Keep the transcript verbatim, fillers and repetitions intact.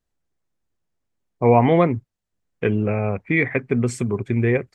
هو عموما ال- في حته بس البروتين ديت